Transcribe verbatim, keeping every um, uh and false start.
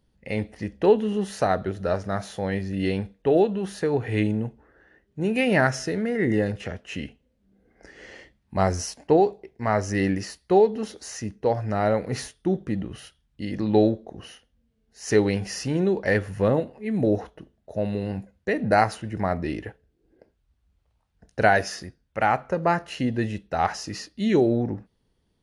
Entre todos os sábios das nações e em todo o seu reino, ninguém há semelhante a ti. Mas, to, mas eles todos se tornaram estúpidos e loucos. Seu ensino é vão e morto, como um pedaço de madeira. Traz-se prata batida de Tarsis e ouro.